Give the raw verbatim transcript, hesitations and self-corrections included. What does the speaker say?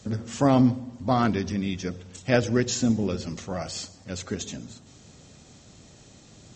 from bondage in Egypt has rich symbolism for us as Christians.